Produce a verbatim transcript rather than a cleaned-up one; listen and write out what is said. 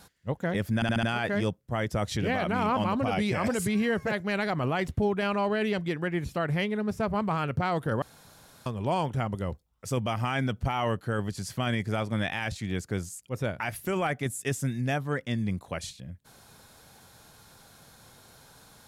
Okay. If not, not okay. you'll probably talk shit yeah, about no, me I'm, on I'm the gonna podcast. Be, I'm going to be here. In fact, man, I got my lights pulled down already. I'm getting ready to start hanging them and stuff. I'm behind the power curve. A long time ago. So behind the power curve, which is funny because I was going to ask you this because what's that? I feel like it's it's a never ending question.